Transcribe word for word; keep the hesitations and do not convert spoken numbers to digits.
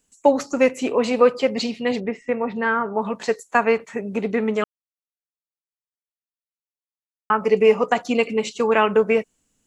spoustu věcí o životě dřív, než by si možná mohl představit, kdyby měl a kdyby jeho tatínek nešťoural do věcí